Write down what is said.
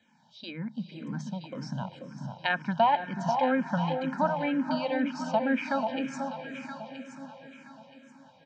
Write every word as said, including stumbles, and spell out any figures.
here if you listen close enough. After that, it's a story from the Dakota Ring Theater Summer Showcase.